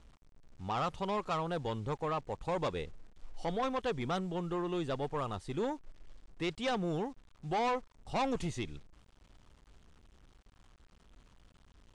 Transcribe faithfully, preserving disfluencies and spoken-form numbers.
মাৰাথনৰ কাৰণে বন্ধ কৰা পথৰ বাবে সময়মতে বিমানবন্দৰলৈ যাব পৰা নাছিলো তেতিয়া মোৰ বৰ খং উঠিছিল।